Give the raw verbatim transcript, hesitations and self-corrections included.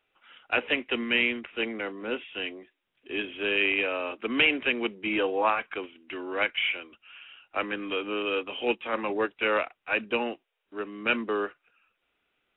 I think the main thing they're missing is a, uh, the main thing would be a lack of direction. I mean, the, the the whole time I worked there, I don't remember